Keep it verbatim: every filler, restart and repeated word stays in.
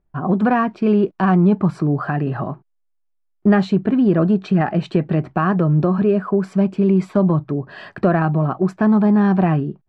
a odvrátili a neposlúchali ho. Naši prví rodičia ešte pred pádom do hriechu svetili sobotu, ktorá bola ustanovená v raji.